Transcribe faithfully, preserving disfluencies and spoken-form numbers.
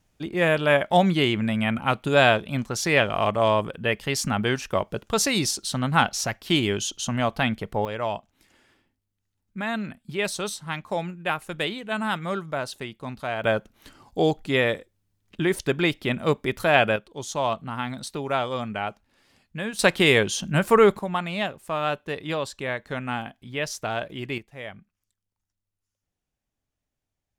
eller omgivningen att du är intresserad av det kristna budskapet, precis som den här Zacchaeus som jag tänker på idag. Men Jesus, han kom där förbi den här mullbärsfikonträdet och eh, lyfte blicken upp i trädet och sa när han stod där under att nu Zacchaeus, nu får du komma ner för att eh, jag ska kunna gästa i ditt hem.